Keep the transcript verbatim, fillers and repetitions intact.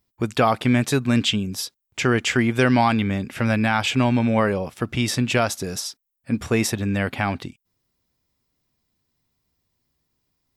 with documented lynchings to retrieve their monument from the National Memorial for Peace and Justice and place it in their county.